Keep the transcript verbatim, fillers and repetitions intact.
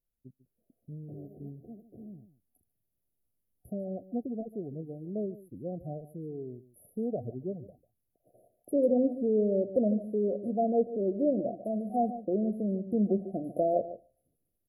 嗯，它那这个东西我们人类使用它是吃的还是用的？这个东西不能吃，一般都是用的，但是它的实用性并不是很高。